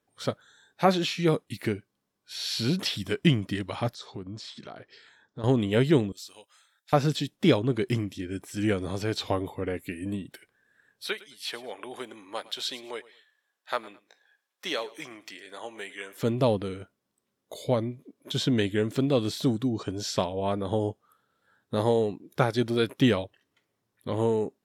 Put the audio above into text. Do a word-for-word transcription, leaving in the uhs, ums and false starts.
它是需要一个实体的硬碟把它存起来，然后你要用的时候，它是去调那个硬碟的资料，然后再传回来给你的。所以以前网络会那么慢，就是因为他们调硬碟，然后每个人分到的宽，就是每个人分到的速度很少啊，然后然后大家都在调，然后